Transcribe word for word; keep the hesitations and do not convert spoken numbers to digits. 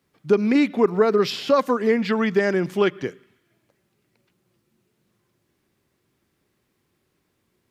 The meek would rather suffer injury than inflict it.